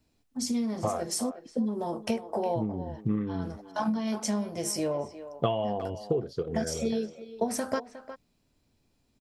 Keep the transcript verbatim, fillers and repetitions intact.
もしれないですけど、そういうのも結構、うん、あの考えちゃうんですよ。ああ、そうですよね。私、大阪